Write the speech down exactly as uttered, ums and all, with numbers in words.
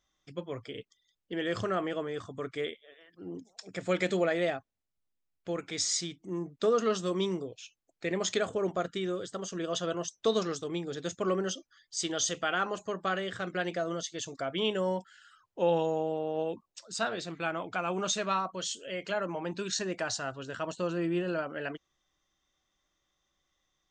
Tipo, porque, y me lo dijo un amigo, me dijo, porque, eh, que fue el que tuvo la idea, porque si mm, todos los domingos tenemos que ir a jugar un partido, estamos obligados a vernos todos los domingos. Entonces, por lo menos, si nos separamos por pareja, en plan, y cada uno sigue su camino, o, ¿sabes? En plan, o cada uno se va, pues, eh, claro, en momento de irse de casa, pues dejamos todos de vivir en la, en la